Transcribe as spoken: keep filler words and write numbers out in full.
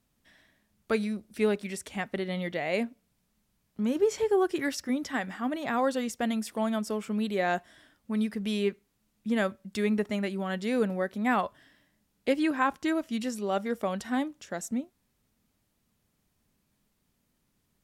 but you feel like you just can't fit it in your day, maybe take a look at your screen time. How many hours are you spending scrolling on social media when you could be, you know, doing the thing that you want to do and working out? If you have to, if you just love your phone time, trust me,